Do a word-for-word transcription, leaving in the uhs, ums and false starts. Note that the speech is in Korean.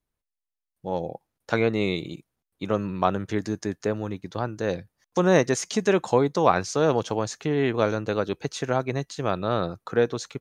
뭐 당연히 이런 많은 빌드들 때문이기도 한데 덕분에 이제 스킬들을 거의 또 안 써요. 뭐 저번에 스킬 관련돼 가지고 패치를 하긴 했지만은 그래도 스킬